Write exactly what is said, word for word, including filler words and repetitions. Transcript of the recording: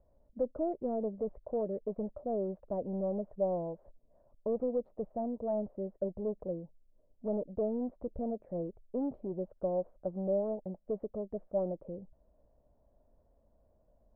The courtyard of this quarter is enclosed by enormous walls, over which the sun glances obliquely, when it deigns to penetrate into this gulf of moral and physical deformity.